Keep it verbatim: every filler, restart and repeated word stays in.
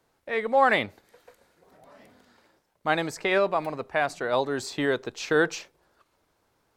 Hey, good morning. Good morning. My name is Caleb. I'm one of the pastor elders here at the church.